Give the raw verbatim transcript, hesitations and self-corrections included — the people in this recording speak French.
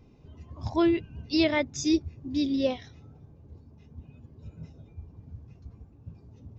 Rue Iraty, Billière